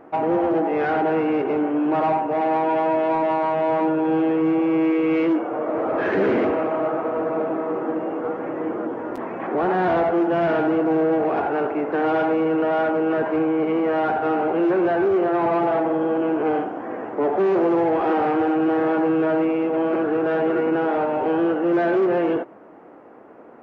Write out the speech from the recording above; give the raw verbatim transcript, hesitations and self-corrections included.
عليهم ولا الضالين ولا تجادلوا أهل الكتاب إلا بالتي هي أحسن إلا الذين ظلموا منهم وقولوا آمنا بالذي